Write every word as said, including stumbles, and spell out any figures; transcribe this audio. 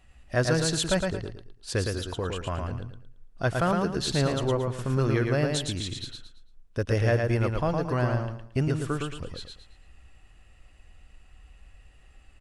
As I suspected, says this correspondent, I found that the snails were of a familiar land species, that they had been upon the ground in the first place.